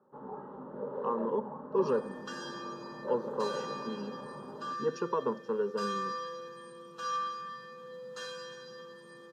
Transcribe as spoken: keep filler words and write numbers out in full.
Ano, to rzekł. Ozwał się i nie przepadam wcale za nimi.